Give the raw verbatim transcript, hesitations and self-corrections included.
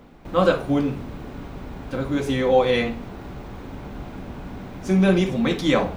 นอกจากคุณจะไปคุยกับ ซี อี โอ เองซึ่งเรื่องนี้ผมไม่เกี่ยว